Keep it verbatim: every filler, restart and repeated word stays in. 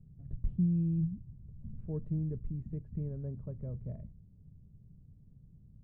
P fourteen to P sixteen and then click OK.